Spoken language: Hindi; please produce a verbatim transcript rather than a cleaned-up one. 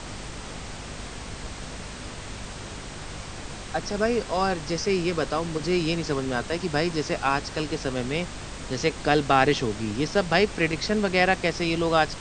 अच्छा भाई, और जैसे ये बताओ, मुझे ये नहीं समझ में आता है कि भाई जैसे आजकल के समय में जैसे कल बारिश होगी, ये सब भाई प्रिडिक्शन वगैरह कैसे ये लोग आज